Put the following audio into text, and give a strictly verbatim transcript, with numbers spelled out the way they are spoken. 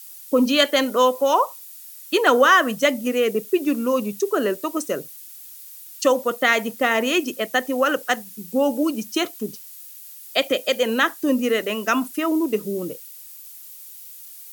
ko njiyaten ɗo ko ina waawi jaggireede pijirlooji cukalel tokosel cowpotaaji kaareeji e tatiwal ɓaddi googuuji certudi ete eɗen nattondire ɗe ngam fewnude huunde